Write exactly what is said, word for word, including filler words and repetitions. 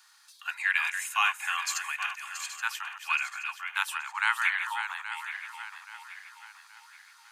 I'm here to add five pounds to my deadlift. That's right. Whatever. That's right. Whatever your goal may be.